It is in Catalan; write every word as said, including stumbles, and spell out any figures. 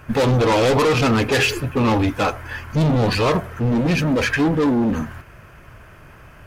pondre obres en aquesta tonalitat, i Mozart només en va escriure una.